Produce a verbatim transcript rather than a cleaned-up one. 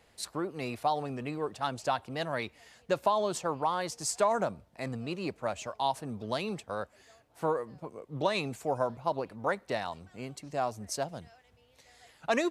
Scrutiny following the New York Times documentary that follows her rise to stardom, and the media pressure often blamed her for blamed for her public breakdown in two thousand seven. A new